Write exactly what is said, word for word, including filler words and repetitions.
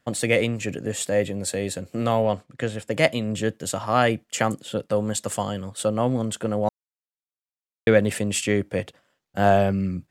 wants to get injured at this stage in the season. No one. Because if they get injured, there's a high chance that they'll miss the final. So no one's going to want to do anything stupid. Um,